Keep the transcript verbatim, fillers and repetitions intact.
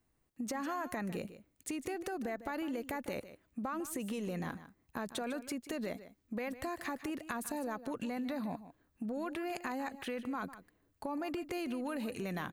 ᱡᱟᱦᱟᱸ ᱟᱠᱟᱱ ᱜᱮ, ᱪᱤᱛᱟᱹᱨ ᱫᱚ ᱵᱮᱯᱟᱨᱤ ᱞᱮᱠᱟᱛᱮ ᱵᱟᱝ ᱥᱤᱜᱤᱞ ᱞᱮᱱᱟ ᱟᱨ ᱪᱚᱞᱚᱛ ᱪᱤᱛᱟᱹᱨ ᱨᱮ ᱵᱮᱨᱛᱷᱟ ᱠᱷᱟᱹᱛᱤᱨ ᱟᱥᱟ ᱨᱟᱹᱯᱩᱫ ᱞᱮᱱ ᱨᱮᱦᱚᱸ ᱵᱳᱨᱰ ᱨᱮ ᱟᱭᱟᱜ ᱴᱨᱮᱰᱢᱟᱨᱠ ᱠᱚᱢᱮᱰᱤ ᱛᱮᱭ ᱨᱩᱣᱟᱹᱲ ᱦᱮᱡ ᱞᱮᱱᱟ ᱾